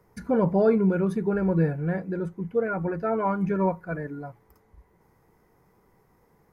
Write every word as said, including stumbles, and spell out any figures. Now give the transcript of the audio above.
Esistono poi numerose icone moderne dello scultore napoletano Angelo Vaccarella.